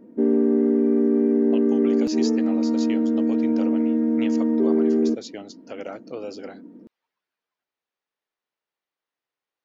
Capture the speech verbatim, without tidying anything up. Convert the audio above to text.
El públic assistent a les sessions no pot intervenir ni efectuar manifestacions de grat o desgrat.